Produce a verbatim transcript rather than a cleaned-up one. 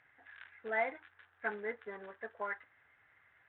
Fled from Lisbon with the court.